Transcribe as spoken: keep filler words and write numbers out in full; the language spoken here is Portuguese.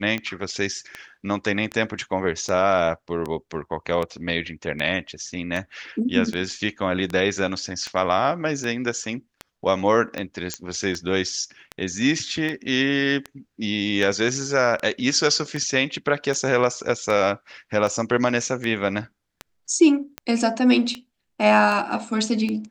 Simplesmente vocês não têm nem tempo de conversar por, por qualquer outro meio de internet, assim, né? E às Uhum. vezes ficam ali dez anos sem se falar, mas ainda assim o amor entre vocês dois existe e, e às vezes a- é- isso é suficiente para que essa, rela- essa relação permaneça viva, né? Sim, exatamente. É a, a força de